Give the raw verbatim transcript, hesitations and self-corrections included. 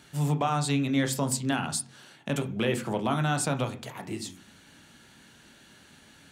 Van verbazing in eerste instantie naast. En toen bleef ik er wat langer naast staan en dacht ik, ja, dit is...